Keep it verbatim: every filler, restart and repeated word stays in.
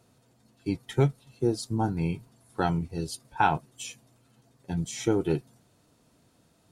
He took his money from his pouch and showed it.